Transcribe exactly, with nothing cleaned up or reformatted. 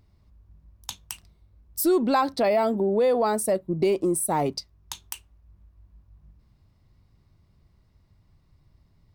Two black triangle wey one circle dey inside.